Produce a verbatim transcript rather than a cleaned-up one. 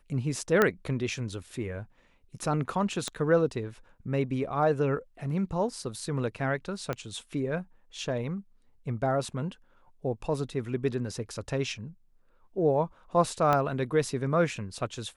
In hysteric conditions of fear, its unconscious correlative may be either an impulse of similar character, such as fear, shame, embarrassment, or positive libidinous excitation, or hostile and aggressive emotions such as